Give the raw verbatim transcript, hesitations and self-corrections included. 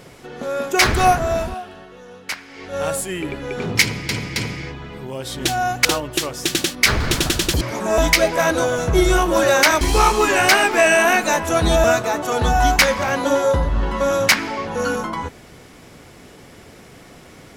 I see you. Wash it. I don't trust you.